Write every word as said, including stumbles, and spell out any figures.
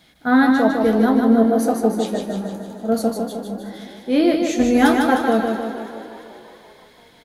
Ancha olib kelgan, buni rosa ko'p ishlataman. Rosa ko'p. E, shuni ham hatto